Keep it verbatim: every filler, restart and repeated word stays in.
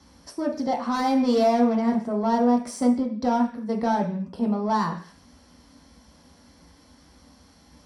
lifted it high in the air, when out of the lilac-scented dark of the garden came a laugh.